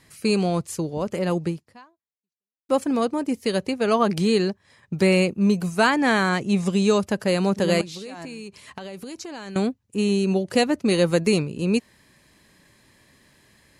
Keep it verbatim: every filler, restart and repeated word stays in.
או צורות, אלא הוא בעיקר באופן מאוד מאוד יצירתי ולא רגיל במגוון העבריות הקיימות. הרי העברית, היא, הרי העברית שלנו היא מורכבת מרבדים. היא